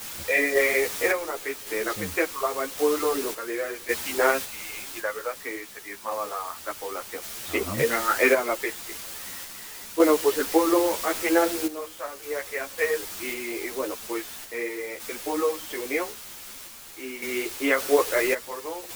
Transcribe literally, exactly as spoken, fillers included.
Eh, era una peste, la sí. peste asolaba el pueblo y localidades vecinas y, y la verdad que se diezmaba la, la población. Sí, uh-huh. era, era la peste. Bueno, pues el pueblo al final no sabía qué hacer y, y bueno, pues eh, el pueblo se unió y, y, acu- y acordó